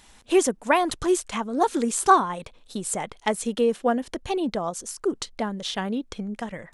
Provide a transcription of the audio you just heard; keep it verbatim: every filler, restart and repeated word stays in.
"Here's a grand place to have a lovely slide," he said, as he gave one of the penny dolls a scoot down the shiny tin gutter.